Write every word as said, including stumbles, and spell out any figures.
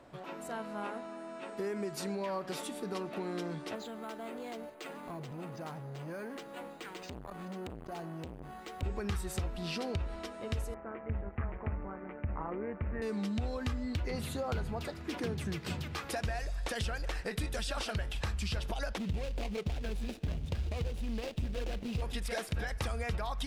Ça va? Eh hey, mais dis-moi, qu'est-ce que tu fais dans le coin? Je vais voir Daniel. Ah bon, Daniel? Ah bon, Daniel. Compagnie, c'est sans pigeon. Eh mais c'est pas pigeon, c'est encore moi là. Arrêtez, Molly et sœur, laisse-moi t'expliquer un truc. T'es belle, t'es jeune et tu te cherches un mec. Tu cherches par le plus beau et t'en veux pas d'un suspect. En résumé, tu veux des pigeons qui te respectent. Un regard qui